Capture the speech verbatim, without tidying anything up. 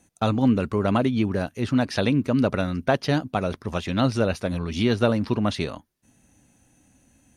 El món del programari lliure és un excel·lent camp d'aprenentatge per als professionals de les tecnologies de la informació.